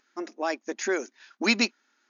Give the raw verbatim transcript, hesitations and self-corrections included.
like the truth. We be